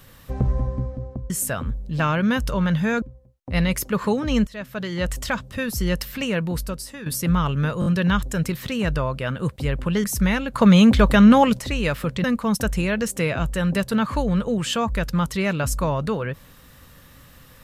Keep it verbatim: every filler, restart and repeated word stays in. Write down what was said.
Larmet om en hög... En explosion inträffade i ett trapphus i ett flerbostadshus i Malmö under natten till fredagen, uppger polissmäll kom in klockan tre fyrtio. Den konstaterades det att en detonation orsakat materiella skador.